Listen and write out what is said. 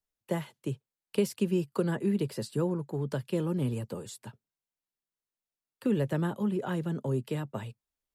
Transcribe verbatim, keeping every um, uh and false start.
Tähti, keskiviikkona yhdeksäs joulukuuta kello neljätoista. Kyllä tämä oli aivan oikea paikka.